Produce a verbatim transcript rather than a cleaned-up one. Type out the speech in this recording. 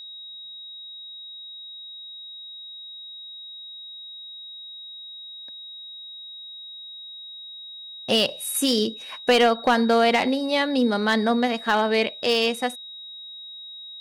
Eh, sí, pero cuando era niña mi mamá no me dejaba ver esas